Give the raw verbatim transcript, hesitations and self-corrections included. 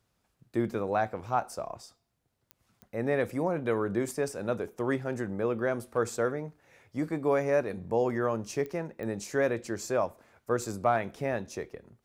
due to the lack of hot sauce. And then if you wanted to reduce this another three hundred milligrams per serving, you could go ahead and boil your own chicken and then shred it yourself versus buying canned chicken.